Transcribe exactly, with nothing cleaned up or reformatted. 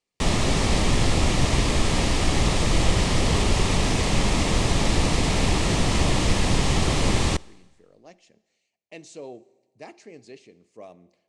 Free and fair election. And so that transition from